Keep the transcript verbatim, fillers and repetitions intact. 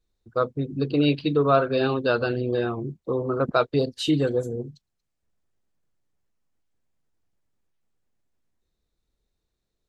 काफी, लेकिन एक ही दो बार गया हूँ, ज्यादा नहीं गया हूँ, तो मतलब काफी अच्छी जगह है।